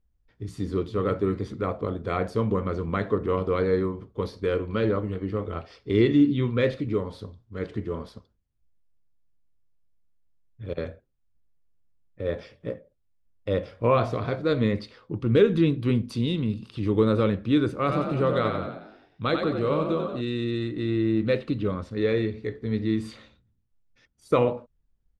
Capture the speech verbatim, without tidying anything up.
Esses outros jogadores da atualidade são bons, mas o Michael Jordan, olha, eu considero o melhor que eu já vi jogar. Ele e o Magic Johnson. Magic Johnson. É, é, é, é. Olha só, rapidamente. O primeiro Dream, Dream Team que jogou nas Olimpíadas, olha só quem jogava. Michael Jordan e, e Magic Johnson. E aí, o que é que tu me diz? Só.